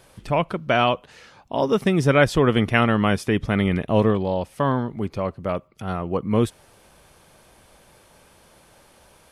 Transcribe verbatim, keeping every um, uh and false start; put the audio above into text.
Talk about all the things that I sort of encounter in my estate planning and elder law firm. We talk about uh, what most